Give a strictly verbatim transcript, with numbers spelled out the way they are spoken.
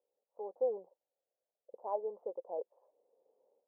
fourteen. Italian sugar cakes.